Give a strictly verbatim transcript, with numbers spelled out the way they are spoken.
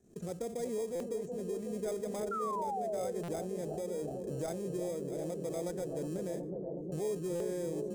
हाथापाई हो गई तो इसने गोली निकाल के मार दी और बाद में कहा कि जानी अकबर जानी जो अहमद बलाला का गनमैन है वो जो है